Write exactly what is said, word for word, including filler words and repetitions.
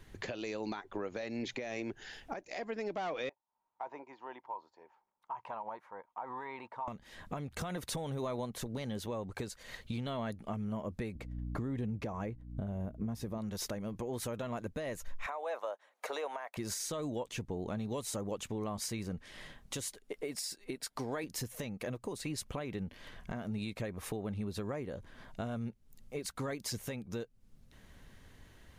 Khalil Mack revenge game. I, everything about it, I think, is really positive. I cannot wait for it. I really can't. I'm kind of torn who I want to win as well, because, you know, I, I'm not a big Gruden guy, uh, massive understatement, but also I don't like the Bears. However, Khalil Mack is so watchable, and he was so watchable last season. Just, it's it's great to think, and of course he's played in out in the U K before when he was a Raider. Um, it's great to think that